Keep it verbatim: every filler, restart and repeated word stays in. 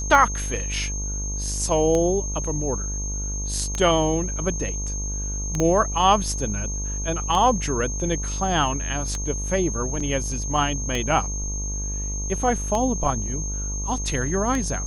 Stockfish, soul of a mortar, stone of a date. More obstinate and obdurate than a clown asked a favor when he has his mind made up. If I fall upon you, I'll tear your eyes out.